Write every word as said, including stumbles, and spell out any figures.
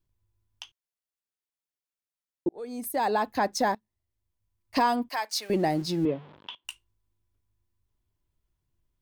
Onyeisiala kacha ka nka chịrị Naịjirịa.